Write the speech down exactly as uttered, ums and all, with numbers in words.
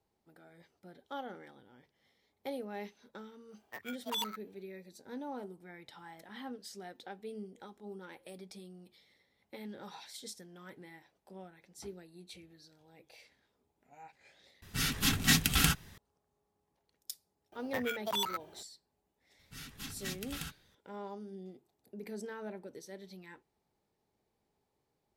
ago, but I don't really know. Anyway, um, I'm just making a quick video because I know I look very tired. I haven't slept. I've been up all night editing, and oh, it's just a nightmare. God, I can see why YouTubers are like... Uh. I'm going to be making vlogs soon, um, because now that I've got this editing app,